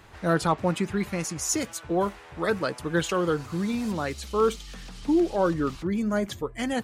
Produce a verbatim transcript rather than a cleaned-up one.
In our top one, two, three fantasy sits or red lights. We're going to start with our green lights first. Who are your green lights for N F